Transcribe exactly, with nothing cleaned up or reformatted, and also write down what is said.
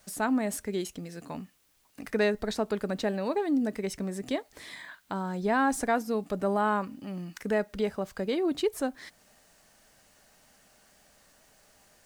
самое с корейским языком. Когда я прошла только начальный уровень на корейском языке, я сразу подала, когда я приехала в Корею учиться,